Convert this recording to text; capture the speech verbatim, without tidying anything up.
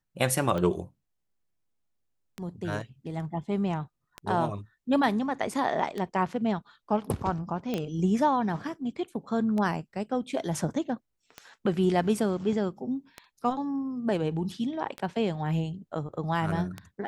Em sẽ mở đủ. Một Đấy, tỷ để làm cà phê mèo. đúng Ờ, rồi. nhưng mà nhưng mà tại sao lại là cà phê mèo? Có còn có thể lý do nào khác mới thuyết phục hơn ngoài cái câu chuyện là sở thích không? Bởi vì là bây giờ bây giờ cũng có bảy bảy bốn chín loại cà phê ở ngoài hình ở ở ngoài À, mà.